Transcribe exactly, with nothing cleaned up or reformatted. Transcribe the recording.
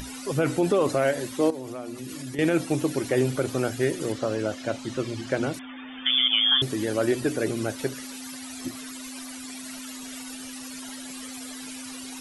O sea, el punto, o sea, esto, o sea, viene el punto porque hay un personaje, o sea, de las cartitas mexicanas, y el valiente trae un machete.